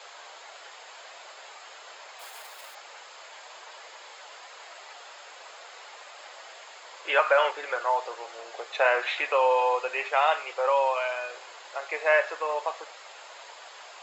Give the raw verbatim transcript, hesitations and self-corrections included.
Sì, vabbè, è un film noto comunque, cioè è uscito da dieci anni, però eh, anche se è stato fatto